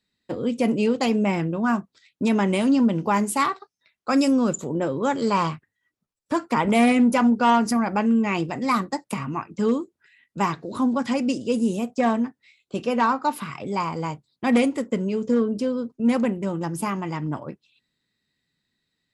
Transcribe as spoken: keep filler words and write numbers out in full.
nữ chân yếu tay mềm đúng không? Nhưng mà nếu như mình quan sát, có những người phụ nữ là thức cả đêm chăm con, xong rồi ban ngày vẫn làm tất cả mọi thứ và cũng không có thấy bị cái gì hết trơn á. Thì cái đó có phải là là nó đến từ tình yêu thương, chứ nếu bình thường làm sao mà làm nổi.